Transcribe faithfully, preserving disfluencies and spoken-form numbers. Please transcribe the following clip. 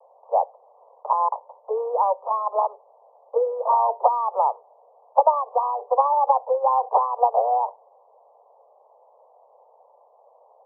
Check. Uh, B O problem. B O problem. Come on, guys. Do I have a B O problem here?